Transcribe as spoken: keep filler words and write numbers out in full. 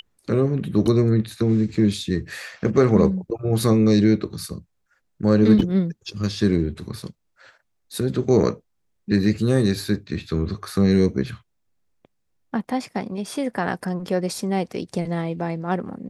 それは本当どこでもいつでもできるし、やっぱりほら、子うん、供さんがいるとかさ、周りうん、がちょっうん。と走るとかさ、そういうところでできないですっていう人もたくさんいるわけじゃん。まあ確かにね、静かな環境でしないといけない場合もあるもん